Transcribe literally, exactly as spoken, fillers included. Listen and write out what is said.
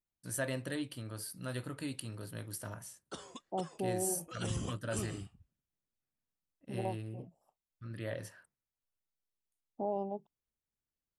Estaría entre Vikingos. No, yo creo que Vikingos me gusta más, Ok, que es también otra serie. Eh, gracias. Pondría esa. Bueno,